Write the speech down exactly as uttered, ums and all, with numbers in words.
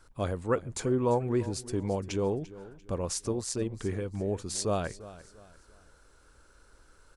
I have written two long letters to my Jill, but I still seem to have more to say.